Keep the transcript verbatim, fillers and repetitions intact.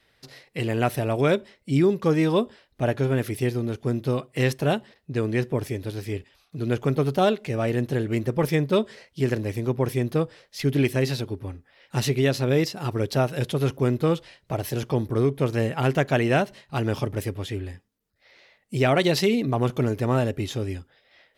el enlace a la web y un código para que os beneficiéis de un descuento extra de un diez por ciento, es decir, de un descuento total que va a ir entre el veinte por ciento y el treinta y cinco por ciento si utilizáis ese cupón. Así que ya sabéis, aprovechad estos descuentos para haceros con productos de alta calidad al mejor precio posible. Y ahora ya sí, vamos con el tema del episodio.